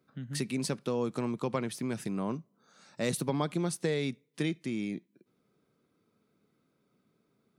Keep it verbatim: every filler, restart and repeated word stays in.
Mm-hmm. Ξεκίνησε από το Οικονομικό Πανεπιστήμιο Αθηνών. Ε, στο ΠΑΜΑΚ είμαστε η τρίτη